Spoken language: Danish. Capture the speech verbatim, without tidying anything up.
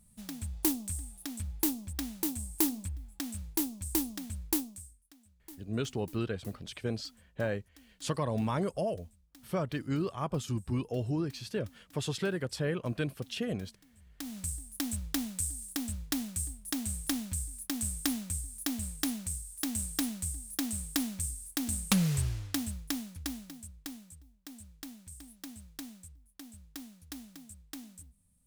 Med store bededag som konsekvens heraf, så går der jo mange år, før det øgede arbejdsudbud overhovedet eksisterer, for så slet ikke at tale om den fortjeneste.